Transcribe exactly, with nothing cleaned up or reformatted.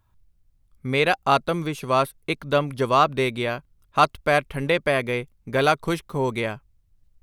ਮੇਰਾ ਆਤਮ-ਵਿਸ਼ਵਾਸ ਇਕ ਦਮ ਜਵਾਬ ਦੇ ਗਿਆ, ਹੱਥ-ਪੈਰ ਠੰਢੇ ਪੈ ਗਏ, ਗਲਾ ਖੁਸ਼ਕ ਹੋ ਗਿਆ.